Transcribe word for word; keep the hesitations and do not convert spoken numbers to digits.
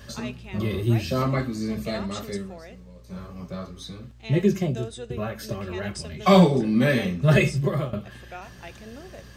So, I can yeah, he's Shawn Michaels is in fact my favorite of all time, one thousand percent. Niggas can't get Black Star to rap on it. Oh man, like bro. I forgot I can move it.